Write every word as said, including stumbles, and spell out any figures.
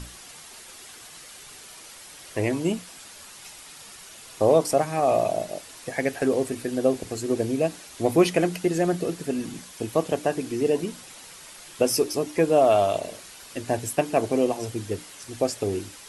فاهمني؟ فهو بصراحة في حاجات حلوة قوي في الفيلم ده وتفاصيله جميلة، وما فيهوش كلام كتير زي ما انت قلت في ال- في الفترة بتاعت الجزيرة دي. بس قصاد كده انت هتستمتع بكل لحظة فيه بجد. اسمه كاستاوي.